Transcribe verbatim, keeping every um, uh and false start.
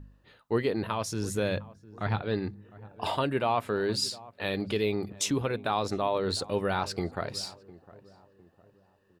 We're getting houses that are having a hundred offers and getting two hundred thousand dollars over asking price.